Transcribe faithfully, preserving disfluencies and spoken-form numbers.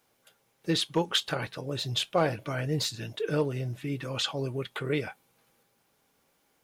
This book's title is inspired by an incident early in Vidor's Hollywood career.